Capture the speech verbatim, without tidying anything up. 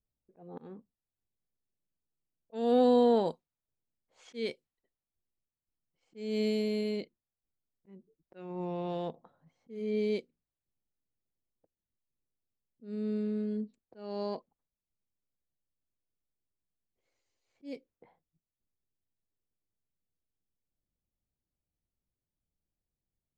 かな。おお。ししえっと、しうーんとし